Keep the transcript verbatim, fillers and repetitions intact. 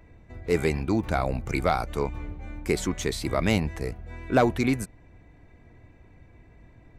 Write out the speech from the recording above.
e venduta a un privato che successivamente la utilizzò